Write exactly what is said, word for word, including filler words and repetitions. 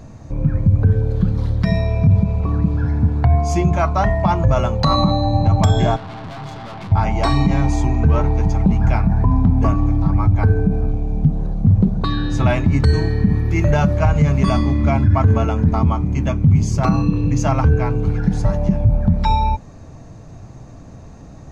Singkatan Panbalangtama dapat diartikan sebagai ayahnya sumber kecerdikan dan ketamakan. Selain itu, tindakan yang dilakukan Panbalangtama tidak bisa disalahkan begitu saja.